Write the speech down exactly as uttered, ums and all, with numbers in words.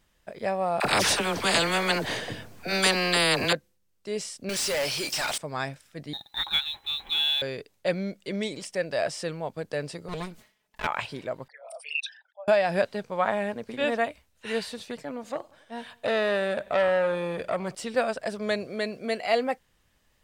Jeg var absolut med Alma, men, men øh, når det, nu ser jeg helt klart for mig, fordi øh, Emils, den der selvmord på et dansegulv, jeg var helt op at køre. Jeg har hørt det på vej herhen i bilen i dag, fordi jeg synes virkelig, den var fed. Ja. Øh, og, og Mathilde også, altså, men, men, men Alma